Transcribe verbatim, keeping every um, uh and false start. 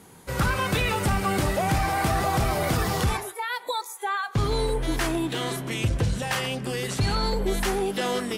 Stop, won't stop moving. Don't speak the language. Music. Don't